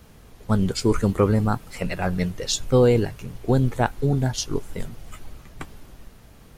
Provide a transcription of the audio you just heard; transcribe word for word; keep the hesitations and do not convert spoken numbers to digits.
Cuando surge un problema, generalmente es Zoe la que encuentra una solución.